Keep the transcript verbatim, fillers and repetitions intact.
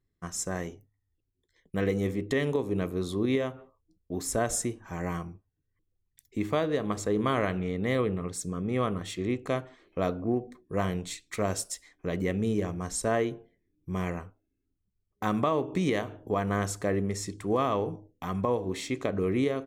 Masai na lenye vitengo vinavyozuia usasi haramu. Hifadhi ya Masai Mara ni eneo linalosimamiwa na shirika la Group Ranch Trust la jamii ya Masai Mara, ambao pia wana askari misitu wao ambao hushika doria